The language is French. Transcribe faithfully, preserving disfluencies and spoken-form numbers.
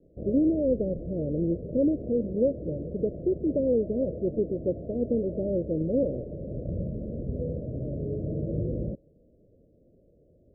Bluemail dot com and use promo code WORKMAN to get fifty dollars off your purchase of five hundred dollars or more.